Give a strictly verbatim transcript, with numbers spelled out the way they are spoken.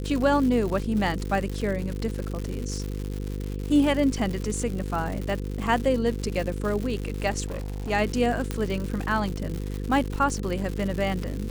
She well knew what he meant by the curing of difficulties. He had intended to signify that, had they lived together for a week at Guestwick, the idea of flitting from Allington might possibly have been abandoned.